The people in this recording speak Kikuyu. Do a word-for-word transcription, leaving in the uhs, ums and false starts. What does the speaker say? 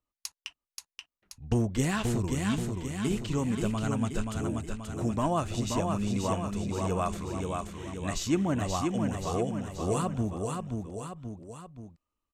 Mbunge ya bũrũri nĩ kilomita magana matatũ kuma wabici cia mũnini wa mũtongoria wa bũrũri na ciĩ mwena wa ũmotho wa mbunge.